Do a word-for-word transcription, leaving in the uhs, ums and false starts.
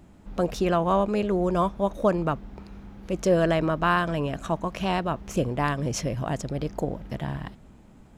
บางทีเราก็ไม่รู้เนาะว่าคนแบบไปเจออะไรมาบ้างอะไรเงี้ยเขาก็แค่แบบเสียงดังเฉยๆเขาอาจจะไม่ได้โกรธก็ได้